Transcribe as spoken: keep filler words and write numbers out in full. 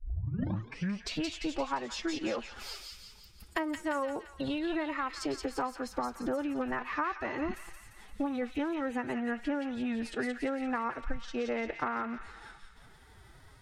teach people how to treat you. And so you then have to take the self-responsibility when that happens, when you're feeling resentment, you're feeling used, or you're feeling not appreciated, um,